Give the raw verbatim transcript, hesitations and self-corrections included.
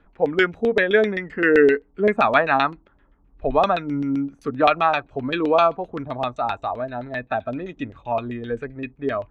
ผมลืมพูดไปเรื่องนึงคือเรื่องสระว่ายน้ำผมว่ามันสุดยอดมากผมไม่รู้ว่าพวกคุณทำความสะอาดสระว่ายน้ำไงแต่มันไม่มีกลิ่นคลอรีนเลยสักนิดเดียว